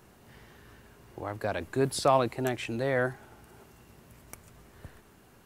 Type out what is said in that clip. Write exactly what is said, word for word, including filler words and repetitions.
Well, I've got a good solid connection there.